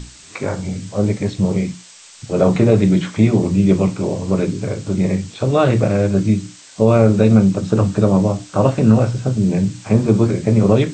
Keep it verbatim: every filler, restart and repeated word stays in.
يعني اقول لك اسمه ايه. ولو كده دي بتشوفيه وقولي لي برضه اخبار الدنيا ايه، ان شاء الله هيبقى لذيذ. هو دايما تمثيلهم كده مع بعض. تعرفي ان هو اساسا هينزل جزء تاني قريب؟